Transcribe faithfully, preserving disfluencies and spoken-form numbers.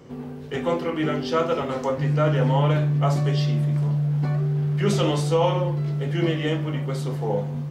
è controbilanciata da una quantità di amore aspecifico. Più sono solo e più mi riempo di questo fuoco.